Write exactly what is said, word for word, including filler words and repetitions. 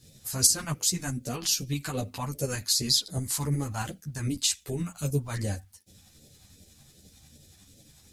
Façana occidental s'ubica la porta d'accés en forma d'arc de mig punt adovellat.